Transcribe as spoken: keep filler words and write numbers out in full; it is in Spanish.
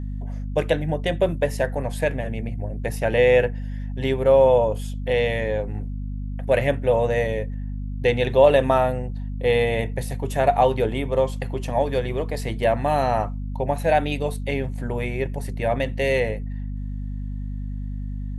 porque al mismo tiempo empecé a conocerme a mí mismo, empecé a leer libros, eh, por ejemplo, de Daniel Goleman, eh, empecé a escuchar audiolibros, escuché un audiolibro que se llama Cómo hacer amigos e influir positivamente